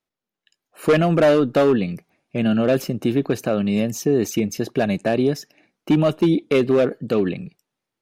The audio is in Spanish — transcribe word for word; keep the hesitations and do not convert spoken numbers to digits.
Fue nombrado Dowling en honor al científico estadounidense de ciencias planetarias Timothy Edward Dowling.